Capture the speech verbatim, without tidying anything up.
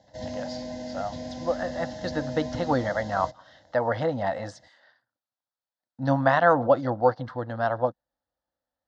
I guess. So, it's, because the, the big takeaway right now that we're hitting at is no matter what you're working toward, no matter what